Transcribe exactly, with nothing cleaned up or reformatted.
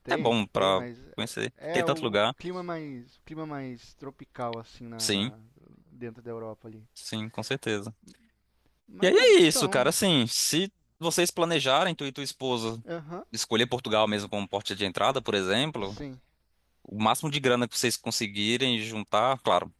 É Tem, bom tem, pra mas conhecer. Tem é tanto o lugar. clima mais, o clima mais tropical assim na, Sim, na- dentro da Europa ali. sim, com certeza. E aí Mas é isso, cara. então, Assim, se vocês planejarem, tu e tua esposa, aham, escolher Portugal mesmo como porta de entrada, por exemplo, sim. o máximo de grana que vocês conseguirem juntar, claro.